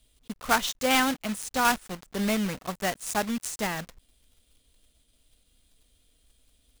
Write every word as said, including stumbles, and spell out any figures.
he crushed down and stifled the memory of that sudden stab.